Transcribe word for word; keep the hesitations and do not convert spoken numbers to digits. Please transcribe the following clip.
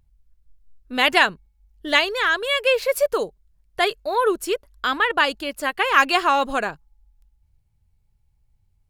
Madam, লাইনে আমি আগে এসেছি তো, তাই ওঁর উচিত আমার বাইকের চাকায় আগে হাওয়া ভরা।